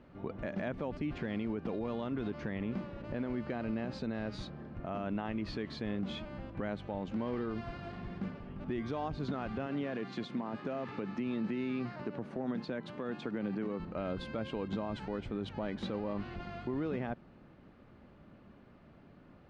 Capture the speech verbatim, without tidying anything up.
F L T tranny with the oil under the tranny, and then we've got an S and S uh, ninety-six inch brass balls motor. The exhaust is not done yet, it's just mocked up, but D and D, the performance experts, are going to do a, a special exhaust for us for this bike, so uh, we're really happy.